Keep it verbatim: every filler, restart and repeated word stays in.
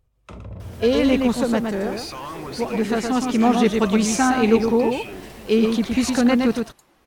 et les consommateurs, de façon à ce qu'ils mangent des produits sains et locaux et qu'ils puissent connaître notre